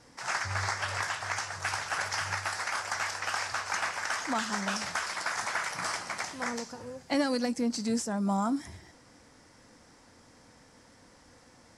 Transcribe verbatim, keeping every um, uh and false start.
And I would like to introduce our mom.